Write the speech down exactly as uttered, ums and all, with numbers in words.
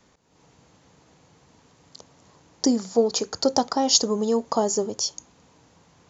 ты волчик кто такая чтобы мне указывать